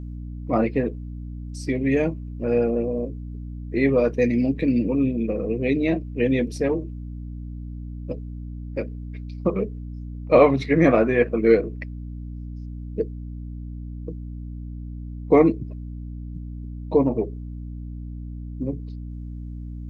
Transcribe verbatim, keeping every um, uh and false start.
بعد كده اثيوبيا. آه ايه بقى تاني؟ ممكن نقول غينيا، غينيا بيساو. اه مش غينيا العادية، خلي بالك. كون كونغو.